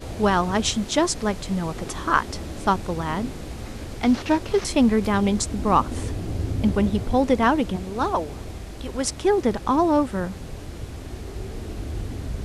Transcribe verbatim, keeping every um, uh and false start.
Well, I should just like to know if it's hot, thought the lad, and struck his finger down into the broth. And when he pulled it out again, lo! It was gilded all over.